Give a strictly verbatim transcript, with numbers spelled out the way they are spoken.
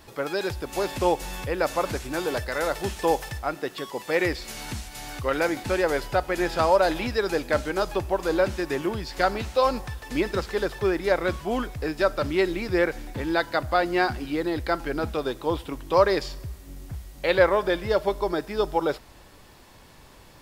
perder este puesto en la parte final de la carrera justo ante Checo Pérez. Con la victoria, Verstappen es ahora líder del campeonato por delante de Lewis Hamilton, mientras que la escudería Red Bull es ya también líder en la campaña y en el campeonato de constructores. El error del día fue cometido por la